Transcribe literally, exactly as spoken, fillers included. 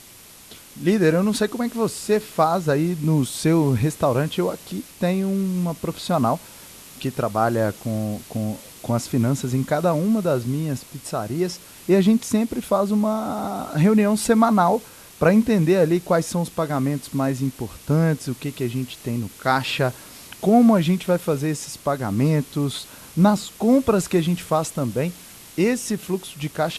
Líder, eu não sei como é que você faz aí no seu restaurante. Eu aqui tenho uma profissional que trabalha com, com, com as finanças em cada uma das minhas pizzarias e a gente sempre faz uma reunião semanal para entender ali quais são os pagamentos mais importantes, o que, que a gente tem no caixa, como a gente vai fazer esses pagamentos, nas compras que a gente faz também. Esse fluxo de caixa